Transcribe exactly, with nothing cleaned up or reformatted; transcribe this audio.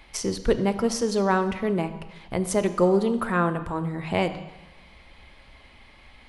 put necklaces around her neck, and set a golden crown upon her head.